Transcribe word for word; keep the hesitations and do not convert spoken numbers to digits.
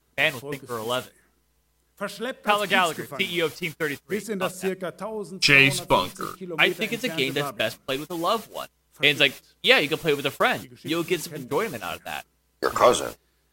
And with Thinker eleven. Tyler Gallagher, C E O of Team thirty-three. Chase Bunker. I think it's a game that's best played with a loved one. And it's like, yeah, you can play with a friend. You'll get some enjoyment out of that. Your cousin.